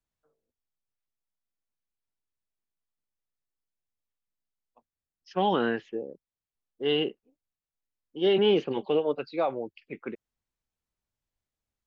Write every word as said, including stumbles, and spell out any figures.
そうなんですよ。え、家にその子供たちがもう来てくれ